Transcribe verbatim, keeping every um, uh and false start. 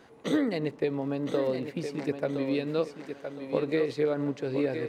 en este momento difícil que están viviendo, porque llevan muchos días de